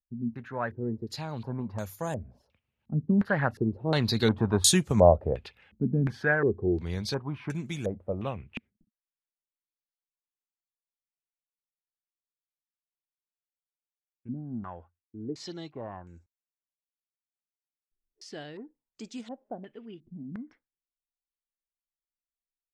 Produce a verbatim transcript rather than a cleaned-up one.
for me to drive her into town to meet her friends. I thought I had some time to go to the supermarket, but then Sarah called me and said we shouldn't be late for lunch. Now, listen again. So, did you have fun at the weekend?